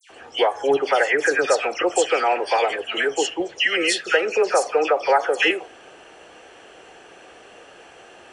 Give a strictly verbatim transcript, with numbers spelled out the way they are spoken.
O Acordo para a Representação Proporcional no Parlamento do Mercosul e o início da implantação da placa veículo